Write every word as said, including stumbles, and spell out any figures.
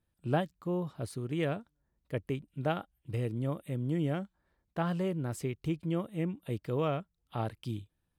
ᱞᱟᱡ ᱠᱚ ᱦᱟᱹᱥᱩ ᱨᱮᱭᱟᱜ ᱠᱟᱴᱤᱪ ᱫᱟᱜ ᱰᱷᱮᱨ ᱧᱚᱜ ᱮᱢ ᱧᱩᱭᱟ ᱛᱟᱦᱞᱮ ᱱᱟᱥᱮ ᱴᱷᱤᱠ ᱧᱚᱜ ᱮᱢ ᱟᱹᱭᱠᱟᱹᱣᱟ ᱟᱨ ᱠᱤ ᱾